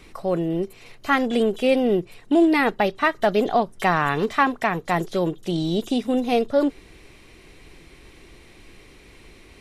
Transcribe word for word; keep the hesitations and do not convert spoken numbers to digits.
คนท่านบลิงเกนมุ่งหน้าไปภาคตะเว้นออกกลางท่ามกลางการโจมตีที่รุนแรงเพิ่ม